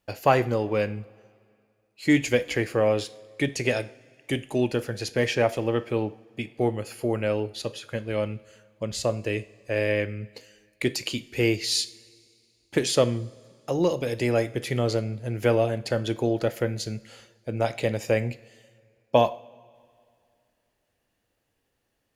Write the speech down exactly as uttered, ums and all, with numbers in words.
a five nil win. Huge victory for us. Good to get a good goal difference, especially after Liverpool beat Bournemouth four nil subsequently on, on Sunday. Um, good to keep pace. Put some a little bit of daylight between us and, and Villa in terms of goal difference and, and that kind of thing. But